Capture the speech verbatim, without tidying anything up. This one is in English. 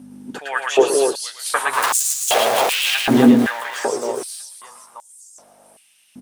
Torches swirling in the